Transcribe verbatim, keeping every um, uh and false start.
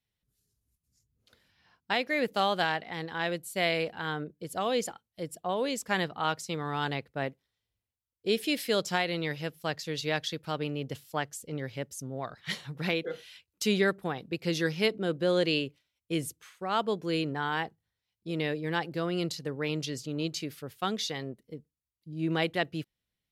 I agree with all that. And I would say um, it's always it's always kind of oxymoronic, but if you feel tight in your hip flexors, you actually probably need to flex in your hips more, right? Sure. To your point, because your hip mobility is probably not, you know, you're not going into the ranges you need to for function. It, you might not be